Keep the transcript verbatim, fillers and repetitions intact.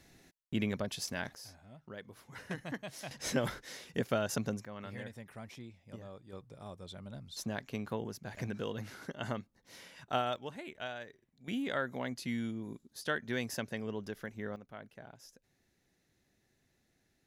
eating a bunch of snacks uh-huh. right before. So if uh, something's going you on hear there. Anything crunchy, you'll yeah. know. You'll oh, those M and M's. Snack King Cole is back yeah. in the building. um, uh, well, hey, uh, we are going to start doing something a little different here on the podcast.